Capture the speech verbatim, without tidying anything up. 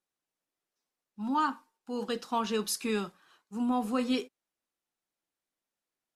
Moi, pauvre étranger obscur, vous m'envoyez…